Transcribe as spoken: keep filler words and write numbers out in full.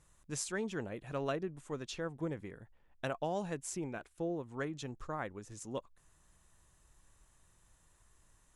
The stranger knight had alighted before the chair of Guinevere, and all had seen that full of rage and pride was his look.